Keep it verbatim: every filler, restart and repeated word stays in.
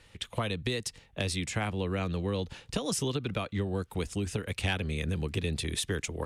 quite a bit as you travel around the world. Tell us a little bit about your work with Luther Academy, and then we'll get into spiritual warfare.